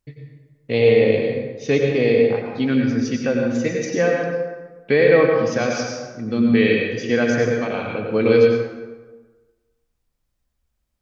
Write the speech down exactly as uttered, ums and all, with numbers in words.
Eh, sé que aquí no necesitas licencia, pero quizás en donde quisiera hacer para los vuelos